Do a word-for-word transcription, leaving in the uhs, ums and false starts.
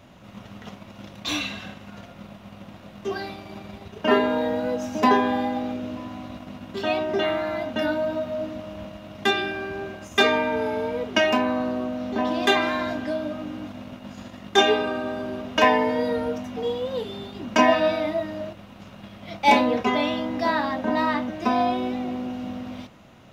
And you